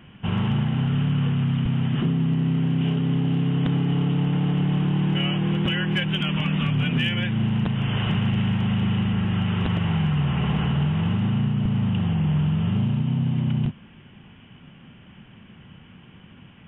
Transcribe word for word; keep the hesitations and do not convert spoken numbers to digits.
Catching up on something, damn it.